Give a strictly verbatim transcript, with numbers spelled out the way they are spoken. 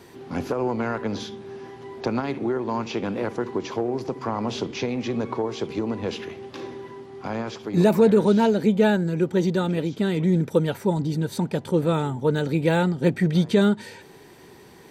My fellow Americans, tonight we're launching an effort which holds the promise of changing the course of human history. La voix de Ronald Reagan, le président américain élu une première fois en mille neuf cent quatre-vingts. Ronald Reagan, républicain,